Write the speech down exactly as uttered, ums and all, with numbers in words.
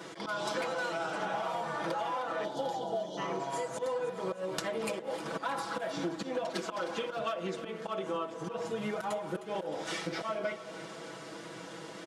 Ask questions, do not decide. Do not let his big bodyguard rustle you out the door to try to make